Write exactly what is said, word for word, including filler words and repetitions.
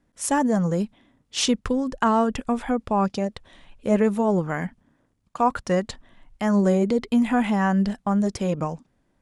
Suddenly, she pulled out of her pocket a revolver, cocked it, and laid it in her hand on the table.